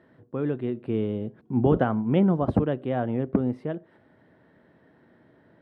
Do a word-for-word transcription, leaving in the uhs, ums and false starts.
pueblo que, que bota menos basura que a nivel provincial.